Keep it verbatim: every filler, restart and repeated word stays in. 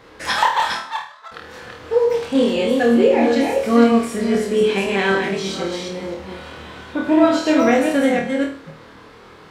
Okay, so we are just going to just be hanging out and chilling for pretty much the rest of the